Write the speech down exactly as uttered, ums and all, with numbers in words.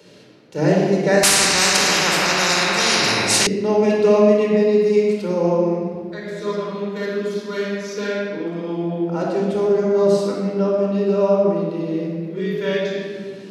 Deine Geist sit nomen Domini benedictum, ex hoc nunc et usque in saeculum, adiutorium nostrum in nomine Domini, qui fecit